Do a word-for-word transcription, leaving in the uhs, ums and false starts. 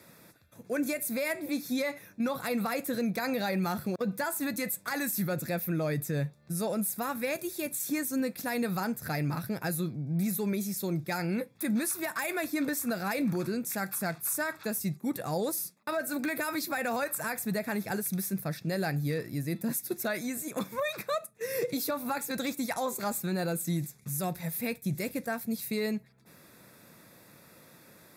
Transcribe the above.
Und jetzt werden wir hier noch einen weiteren Gang reinmachen. Und das wird jetzt alles übertreffen, Leute. So, und zwar werde ich jetzt hier so eine kleine Wand reinmachen. Also wie so mäßig so ein Gang. Wir müssen wir einmal hier ein bisschen reinbuddeln. Zack, zack, zack. Das sieht gut aus. Aber zum Glück habe ich meine Holzaxt. Mit der kann ich alles ein bisschen verschnellern hier. Ihr seht das total easy. Oh mein Gott. Ich hoffe, Max wird richtig ausrasten, wenn er das sieht. So, perfekt. Die Decke darf nicht fehlen.